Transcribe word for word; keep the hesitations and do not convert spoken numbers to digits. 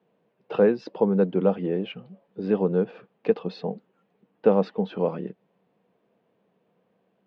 treize promenade de l'Ariège, zéro neuf, quatre cents Tarascon-sur-Ariège